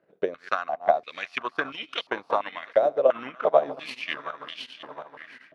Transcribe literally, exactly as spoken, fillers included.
pensar na casa. Mas se você nunca pensar numa casa, ela nunca vai existir. Vai existir, vai existir.